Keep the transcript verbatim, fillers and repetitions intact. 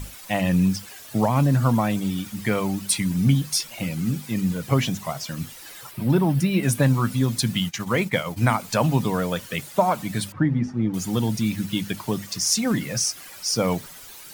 and Ron and Hermione go to meet him in the potions classroom. Little D is then revealed to be Draco, not Dumbledore like they thought, because previously it was Little D who gave the cloak to Sirius. So